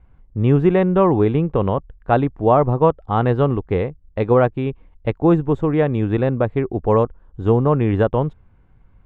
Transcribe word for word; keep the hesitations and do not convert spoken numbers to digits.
নিউজিলেণ্ডৰ ৱেলিংটনত কালি পুৱাৰ ভাগত আন এজন লোকে এগৰাকী একৈশ বছৰীয়া নিউজিলেণ্ডবাসীৰ ওপৰত যৌন নিৰ্যাতন